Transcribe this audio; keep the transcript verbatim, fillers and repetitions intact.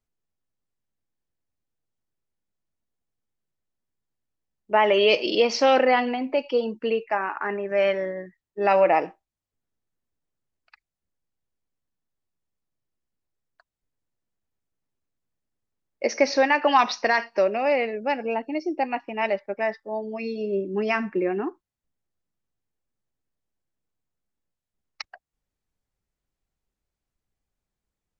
Vale, ¿y, y eso realmente qué implica a nivel laboral? Es que suena como abstracto, ¿no? El, bueno, relaciones internacionales, pero claro, es como muy, muy amplio, ¿no?